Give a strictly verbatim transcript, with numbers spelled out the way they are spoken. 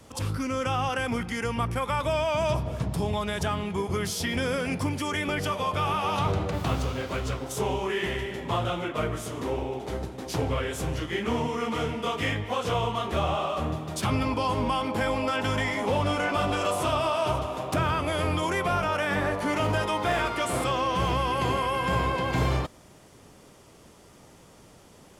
그늘 아래 물길은 막혀가고 동원의 장북을 씌는 굶주림을 적어가 안전의 발자국 소리 마당을 밟을수록 초가의 숨죽인 울음은 더 깊어져만 가 잡는 법만 배운 날들이 오늘을 만들었어 땅은 우리 발 아래 그런데도 빼앗겼어